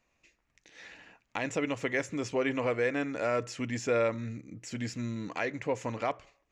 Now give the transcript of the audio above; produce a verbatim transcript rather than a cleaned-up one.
Eins habe ich noch vergessen, das wollte ich noch erwähnen, äh, zu, dieser, zu diesem Eigentor von Rapp.